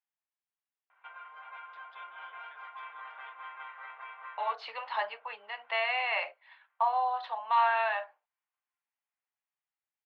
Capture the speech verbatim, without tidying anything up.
어, 지금 다니고 있는데, 어, 정말